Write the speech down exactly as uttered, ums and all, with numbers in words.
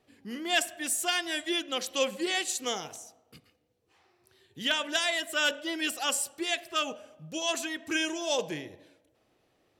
мест Писания видно, что вечность является одним из аспектов Божьей природы.